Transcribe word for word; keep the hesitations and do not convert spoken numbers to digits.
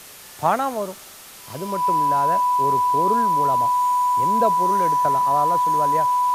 பணம் வரும். அது மட்டும் இல்லாத ஒரு பொருள் மூலமாக எந்த பொருள் எடுத்தலாம், அதெல்லாம் சொல்லுவா இல்லையா,